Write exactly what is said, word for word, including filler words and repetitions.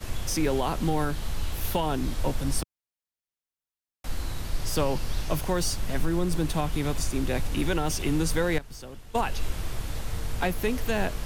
see a lot more fun open source. So, of course, everyone's been talking about the Steam Deck, even us, in this very episode, but I think that